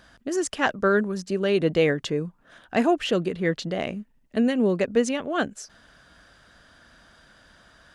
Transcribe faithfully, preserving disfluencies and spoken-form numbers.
Missus Catbird was delayed a day or two. I hope she'll get here today, and then we'll get busy at once."